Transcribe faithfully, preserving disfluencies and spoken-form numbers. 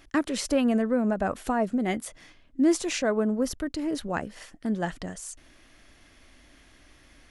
After staying in the room about five minutes, Mister Sherwin whispered to his wife and left us.